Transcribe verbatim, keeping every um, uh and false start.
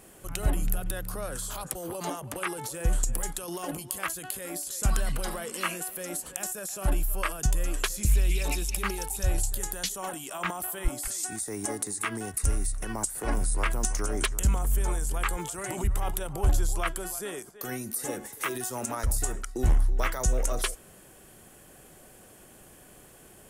Dirty, got that crush. Hop on with my boy Lil J. Break the law, we catch a case. Shot that boy right in his face. Asked that shawty for a date. She said, yeah, just give me a taste. Get that shawty out my face. She said, yeah, just give me a taste. In my feelings like I'm Drake. In my feelings like I'm Drake. But we pop that boy just like a zit. Green tip, haters on my tip. Ooh, like I won't upset.